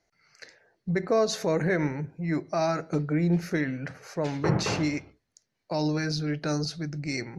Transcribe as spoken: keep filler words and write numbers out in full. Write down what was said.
Because for him you are a green field from which he always returns with game.